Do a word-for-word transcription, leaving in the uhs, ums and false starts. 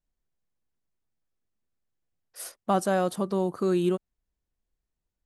맞아요. 저도 그 이론